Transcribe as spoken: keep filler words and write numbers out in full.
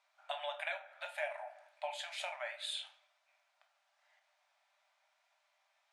amb la Creu de Ferro pels seus serveis.